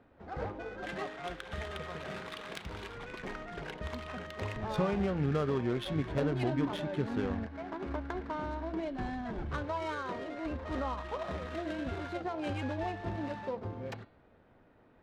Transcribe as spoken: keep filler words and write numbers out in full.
서인영 누나도 열심히 캔을 목욕시켰어요. 처음에는 아가야 이거 이쁘다. 어, 세상에 이게 너무 이쁘게 생겼어.